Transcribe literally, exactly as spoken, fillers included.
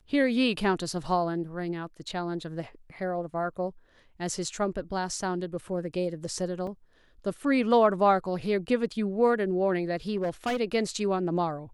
"Hear ye, Countess of Holland," rang out the challenge of the Herald of Arkell, as his trumpet blast sounded before the gate of the citadel. "The free Lord of Arkell here giveth you word and warning that he will fight against you on the morrow.